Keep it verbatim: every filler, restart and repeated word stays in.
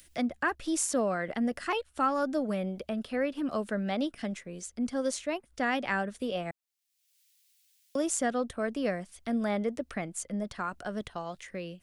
and up he soared, and the kite followed the wind and carried him over many countries until the strength died out of the air. He settled toward the earth and landed the prince in the top of a tall tree.